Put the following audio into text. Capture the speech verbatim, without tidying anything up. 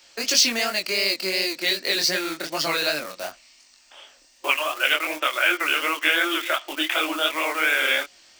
Ha dicho Simeone que, que, que él, él es el responsable de la derrota. Bueno, habría que preguntarle a él, pero yo creo que él se adjudica algún error eh,